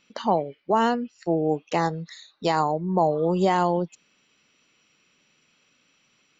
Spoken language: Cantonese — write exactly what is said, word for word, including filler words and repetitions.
銅灣附近有無幼稚園？